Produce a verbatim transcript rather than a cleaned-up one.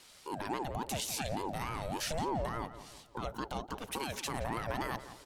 라면은 버틸 수 있는데, 맛있는데, 이거 더 급해.